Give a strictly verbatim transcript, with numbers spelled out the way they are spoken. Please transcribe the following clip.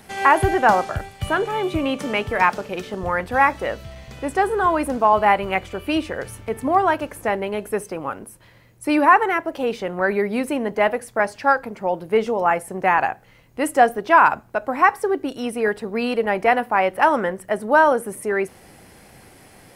As a developer, sometimes you need to make your application more interactive. This doesn't always involve adding extra features. It's more like extending existing ones. So you have an application where you're using the DevExpress chart control to visualize some data. This does the job, but perhaps it would be easier to read and identify its elements as well as the series